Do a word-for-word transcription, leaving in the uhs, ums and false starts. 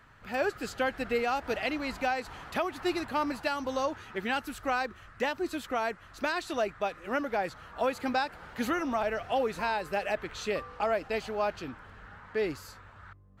House to start the day off. But anyways, guys, tell what you think in the comments down below. If you're not subscribed, definitely subscribe. Smash the like button. Remember, guys, always come back because Rhythm Rider always has that epic shit. All right, thanks for watching. Peace.